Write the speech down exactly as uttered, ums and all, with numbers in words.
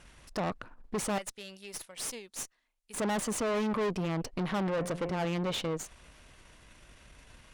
Stock, besides being used for soups, is a necessary ingredient in hundreds of Italian dishes.